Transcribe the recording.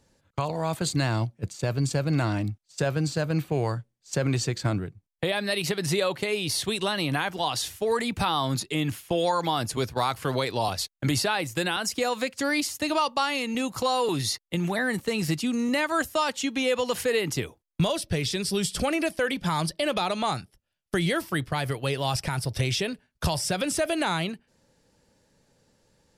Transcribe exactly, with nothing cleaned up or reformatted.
Call our office now at seven seven nine, seven seven four, seven six zero zero. Hey, I'm ninety-seven Z O K, Sweet Lenny, and I've lost forty pounds in four months with Rockford Weight Loss. And besides the non-scale victories, think about buying new clothes and wearing things that you never thought you'd be able to fit into. Most patients lose twenty to thirty pounds in about a month. For your free private weight loss consultation, call seven seven nine,